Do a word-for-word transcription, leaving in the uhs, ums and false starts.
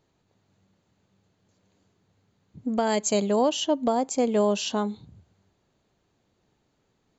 батя леша батя леша